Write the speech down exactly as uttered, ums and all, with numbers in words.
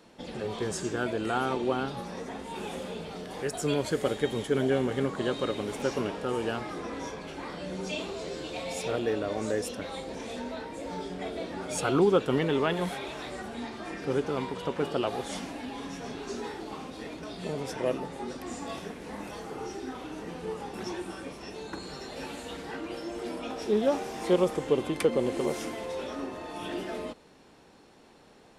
La intensidad del agua. Estos no sé para qué funcionan, yo me imagino que ya para cuando está conectado ya sale la onda esta. Saluda también el baño, que ahorita tampoco está puesta la voz. Vamos a cerrarlo. Y ya, cierras tu puertita cuando te vas.